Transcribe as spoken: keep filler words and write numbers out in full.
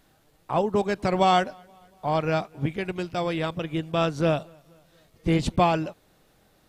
out हो गए तरवाड़ और विकेट मिलता हुआ यहां पर गेंदबाज तेजपाल